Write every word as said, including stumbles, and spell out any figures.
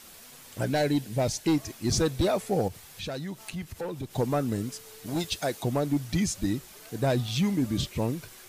And I read verse eight. He said, therefore shall you keep all the commandments which I command you this day, that you may be strong